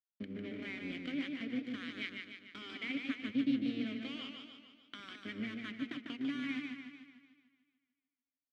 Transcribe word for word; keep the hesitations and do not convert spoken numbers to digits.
โรงแรมเนี่ยก็อยากให้ลูกค้าเนี่ยได้พักที่ดีๆแล้วก็ในราคาที่จับต้องได้